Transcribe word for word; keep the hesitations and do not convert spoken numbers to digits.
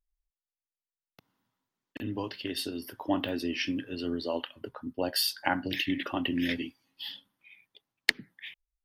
In both cases, the quantization is a result of the complex amplitude continuity.